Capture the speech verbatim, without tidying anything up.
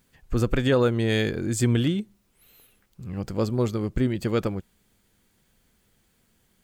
за пределами Земли. Вот, и, возможно, вы примете в этом